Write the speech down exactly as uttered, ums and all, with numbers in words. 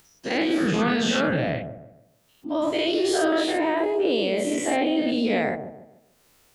Then you're joining the show today. Well, thank you so much for having me. It's exciting to be here.